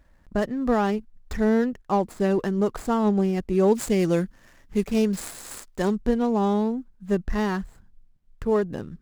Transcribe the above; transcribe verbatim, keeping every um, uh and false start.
Button-Bright turned also and looked solemnly at the old sailor, who came stumping along the path toward them.